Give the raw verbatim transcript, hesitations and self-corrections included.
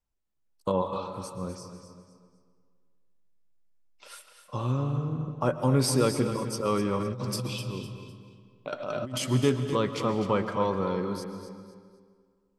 Oh, that's nice. Uh, I honestly I could not tell you. I'm not too sure. Uh, we, we did like travel by car there. It was